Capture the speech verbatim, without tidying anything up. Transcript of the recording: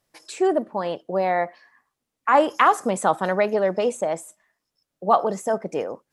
to the point where I ask myself on a regular basis, what would Ahsoka do?